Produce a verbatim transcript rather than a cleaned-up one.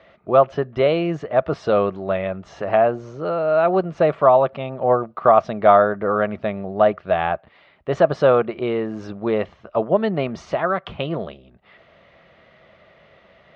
Well, today's episode, Lance, has, uh, I wouldn't say frolicking or crossing guard or anything like that. This episode is with a woman named Sarah Kalin.